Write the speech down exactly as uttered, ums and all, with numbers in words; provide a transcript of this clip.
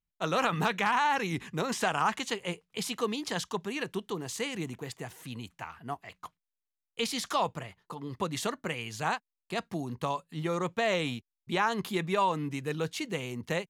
Allora magari non sarà che c'è... E, e si comincia a scoprire tutta una serie di queste affinità, no? Ecco. E si scopre, con un po' di sorpresa, che appunto gli europei bianchi e biondi dell'Occidente